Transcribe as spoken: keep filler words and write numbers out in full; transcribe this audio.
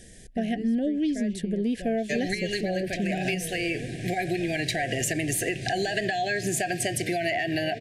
I had no reason to believe her of lesser Really, really quickly, obviously, why wouldn't you want to try this? I mean, it's eleven dollars and seven cents if you want to end up